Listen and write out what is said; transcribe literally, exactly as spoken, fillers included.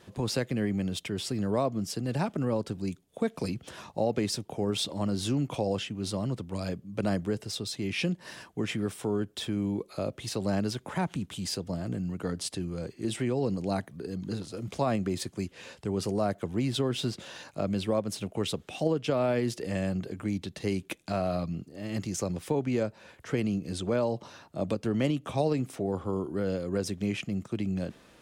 Post-secondary minister Selena Robinson. It happened relatively quickly, all based, of course, on a Zoom call she was on with the B'nai B'rith Association, where she referred to a piece of land as a crappy piece of land in regards to uh, Israel, and the lack, implying basically there was a lack of resources. Uh, Miz Robinson, of course, apologized and agreed to take um, anti-Islamophobia training as well. Uh, but there are many calling for her uh, resignation, including uh,